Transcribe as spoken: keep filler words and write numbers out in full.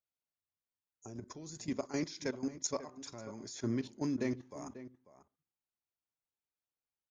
Eine positive Einstellung zur Abtreibung ist für mich undenkbar.